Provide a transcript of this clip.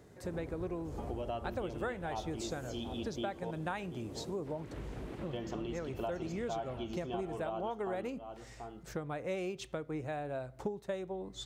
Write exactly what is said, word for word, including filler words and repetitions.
To make a little, I thought it was a very nice youth center, just back in the nineties, ooh, long time. Oh, nearly thirty years ago. Can't believe it's that long already. I'm sure my age, but we had uh, pool tables,